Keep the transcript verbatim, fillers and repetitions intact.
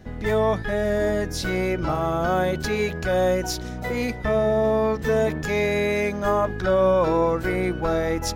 your heads, ye mighty gates, behold the King of glory waits.